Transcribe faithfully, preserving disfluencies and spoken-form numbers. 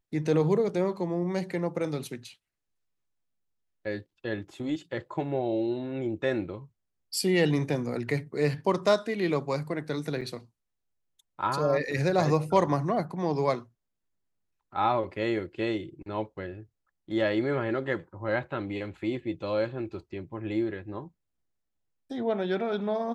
Y te lo juro que tengo como un mes que no prendo el Switch. El, el Switch es como un Nintendo. Sí, el Nintendo, el que es, es portátil y lo puedes conectar al televisor. O sea, Ah, es de las dos perfecto. formas, ¿no? Es como dual. Ah, ok, ok. No, pues. Y ahí me imagino que juegas también FIFA y todo eso en tus tiempos libres, ¿no? Sí, bueno, yo no, no,